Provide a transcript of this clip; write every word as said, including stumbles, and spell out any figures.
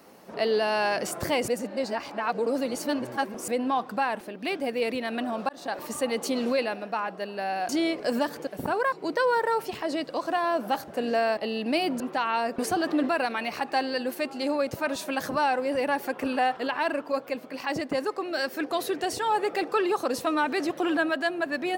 الستريس لازم نجح نعبر هذول اللي سفن سفينمون كبار في البلاد هذا يرينا منهم برشا في السنتين الأولى من بعد جي ضغط الثورة وتوا راهو في حاجات أخرى ضغط الماد نتاع وصلت من برا معناها حتى اللوفات اللي هو يتفرج في الأخبار ويرى فك العرك وكل فك الحاجات هذوكم في الكونسلتاسيون هذاك الكل يخرج فما عباد يقولوا لنا مدام ماذا بيا